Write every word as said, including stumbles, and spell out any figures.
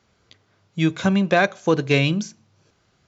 You coming back for the games?